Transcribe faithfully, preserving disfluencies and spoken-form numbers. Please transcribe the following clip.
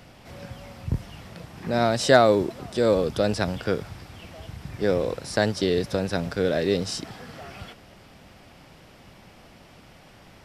那下午就有专长课，有三节专长课来练习。